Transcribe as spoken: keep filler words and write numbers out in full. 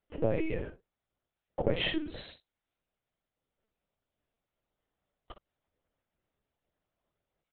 my uh, questions.